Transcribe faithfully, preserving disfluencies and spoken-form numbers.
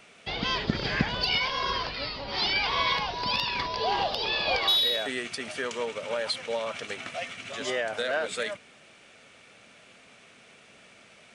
Yeah. P A T field goal, that last block, I mean, just, yeah, that, that was a